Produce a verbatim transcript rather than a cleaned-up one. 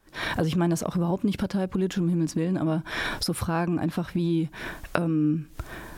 Also ich meine das auch überhaupt nicht parteipolitisch, um Himmels Willen, aber so Fragen einfach wie, ähm,